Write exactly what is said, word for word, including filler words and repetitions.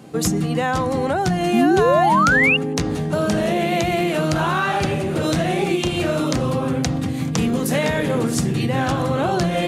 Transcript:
Or city down, oh lay, oh Lord, oh lay, oh lay, oh lay, oh Lord, He will tear your city down.